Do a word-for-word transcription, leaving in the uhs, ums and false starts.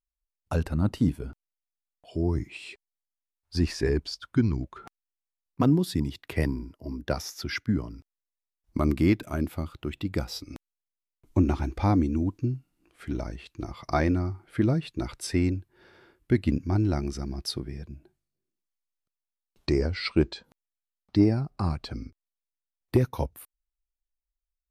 Alternative: ruhig, sich selbst genug. Man muss sie nicht kennen, um das zu spüren. Man geht einfach durch die Gassen. Und nach ein paar Minuten, vielleicht nach einer, vielleicht nach zehn, beginnt man langsamer zu werden. Der Schritt, der Atem, der Kopf.